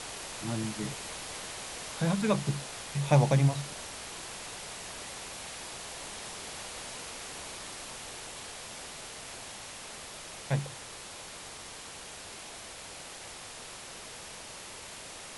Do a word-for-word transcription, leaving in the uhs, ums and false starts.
なんで、開発学、はい、わかります。はい。